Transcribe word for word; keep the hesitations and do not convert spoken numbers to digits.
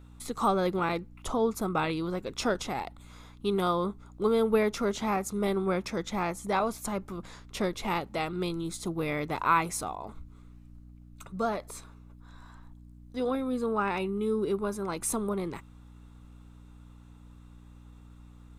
used to call it, like when I told somebody, it was like a church hat. You know, women wear church hats, men wear church hats. That was the type of church hat that men used to wear that I saw. But the only reason why I knew it wasn't like someone in the